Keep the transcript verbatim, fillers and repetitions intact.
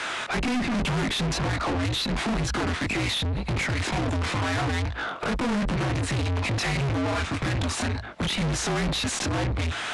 I gave him directions to my college, and for his gratification, in truth more than for my own, I borrowed the magazine containing the life of Mendelssohn, which he was so anxious to lend me.